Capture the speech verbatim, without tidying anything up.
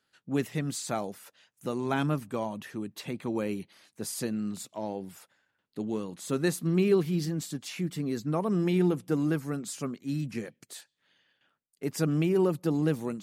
with himself the Lamb of God who would take away the sins of the world. So this meal he's instituting is not a meal of deliverance from Egypt. It's a meal of deliverance